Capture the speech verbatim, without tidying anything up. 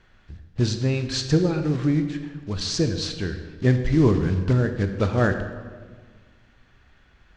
His name, still out of reach, was sinister, impure and dark at the heart.